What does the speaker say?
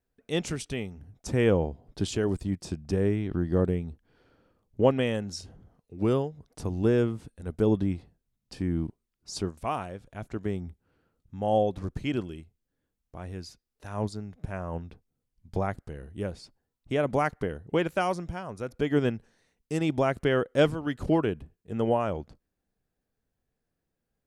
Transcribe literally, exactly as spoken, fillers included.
Interesting tale to share with you today regarding one man's will to live and ability to survive after being mauled repeatedly by his thousand-pound black bear. Yes, he had a black bear. Weighed a thousand pounds. That's bigger than any black bear ever recorded in the wild.